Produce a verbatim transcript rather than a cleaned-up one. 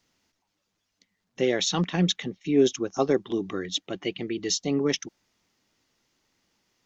They are sometimes confused with other bluebirds, but they can be distinguished.